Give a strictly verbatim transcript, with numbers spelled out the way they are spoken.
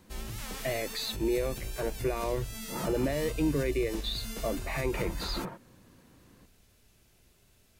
eggs, milk, and flour are the main ingredients on pancakes.